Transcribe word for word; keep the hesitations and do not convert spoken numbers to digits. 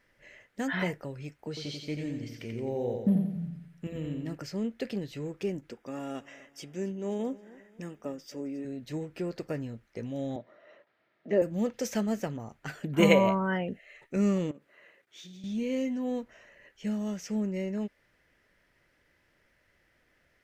何はい。回かお引っ越ししてるんですけど、うん。うん、なんかその時の条件とか、自分のなんかそういう状況とかによっても、で、ほんと様々で、はーい。うん、家の、いやー、そうね、なん